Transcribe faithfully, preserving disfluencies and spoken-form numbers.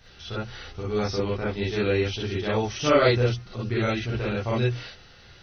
To była sobota, w niedzielę jeszcze się działo. Wczoraj też odbieraliśmy telefony.